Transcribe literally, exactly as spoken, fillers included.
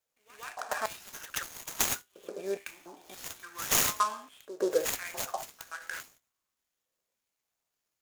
What you do if you respond to the